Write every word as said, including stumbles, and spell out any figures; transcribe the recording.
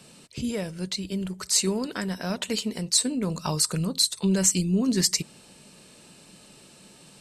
Hier wird die Induktion einer örtlichen Entzündung ausgenutzt, um das Immunsystem